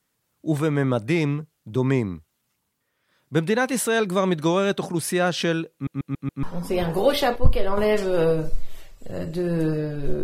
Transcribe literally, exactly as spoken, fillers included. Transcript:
ובממדים דומים. במדינת ישראל כבר מתגוררת אוכלוסייה של... C'est un gros chapeau qu'elle enlève de...